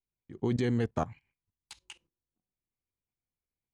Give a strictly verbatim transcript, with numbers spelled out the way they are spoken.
ó jẹ́ mẹ́ta.